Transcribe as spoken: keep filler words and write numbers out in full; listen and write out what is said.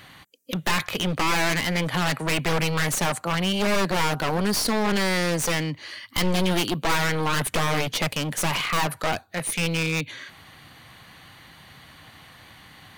back in Byron, and then kind of like rebuilding myself, going to yoga, going to saunas, and and then you get your Byron Life Diary check-in, because I have got a few new